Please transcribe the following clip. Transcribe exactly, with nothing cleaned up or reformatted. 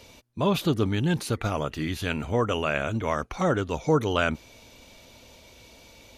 Most of the municipalities in Hordaland are part of the Hordaland